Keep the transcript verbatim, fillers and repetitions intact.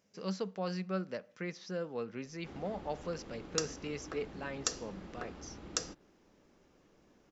It's also possible that Pritzker will receive more offers by Thursday's deadlines for bids.